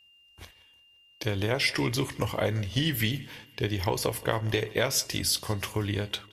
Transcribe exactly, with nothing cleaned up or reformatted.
Der Lehrstuhl sucht noch einen Hiwi, der die Hausaufgaben der Erstis kontrolliert.